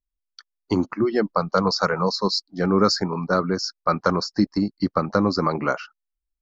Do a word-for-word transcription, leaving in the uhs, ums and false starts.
Incluyen pantanos arenosos, llanuras inundables, pantanos titi y pantanos de manglar.